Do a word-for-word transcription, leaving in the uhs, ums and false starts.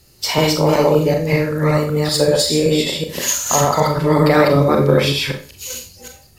Tangled Paragraphing Association, our Cockabrook Gallo members.